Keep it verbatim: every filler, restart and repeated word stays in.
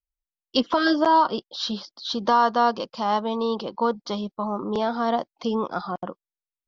އިފާޒާ ޝިދާދާގެ ކައިވެނީގެ ގޮށް ޖެހިފަހުން މިއަހަރަށް ތިން އަހަރު